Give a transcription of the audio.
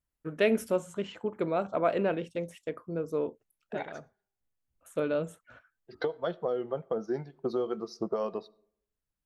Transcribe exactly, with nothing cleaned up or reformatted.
Du denkst, du hast es richtig gut gemacht, aber innerlich denkt sich der Kunde so, Alter, was soll das? Ich glaube, manchmal, manchmal sehen die Friseure das sogar, dass